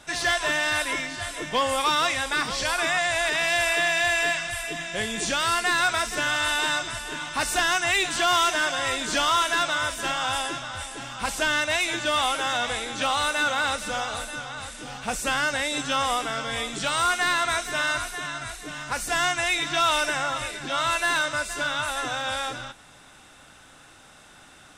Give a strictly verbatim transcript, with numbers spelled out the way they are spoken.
شدالي وراي محشري ای جانم حسن حسن ای جانم ای جانم حسن حسن ای جانم ای جانم حسن حسن ای جانم ای جانم حسن حسن ای جانم ای جانم حسن